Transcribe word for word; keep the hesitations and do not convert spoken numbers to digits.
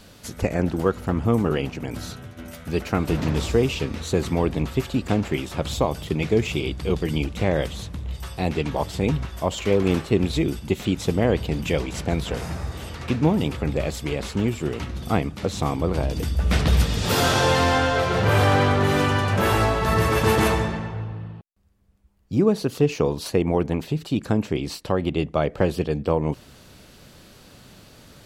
to end work-from-home arrangements. The Trump administration says more than fifty countries have sought to negotiate over new tariffs. And in boxing, Australian Tim Tszyu defeats American Joey Spencer. Good morning from the S B S Newsroom. I'm Hassan Al-Ghalib. U S officials say more than fifty countries targeted by President Donald